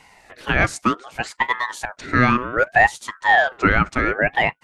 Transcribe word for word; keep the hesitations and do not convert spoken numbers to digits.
Yes, thank you for spending some time with us today. Do you have to read it?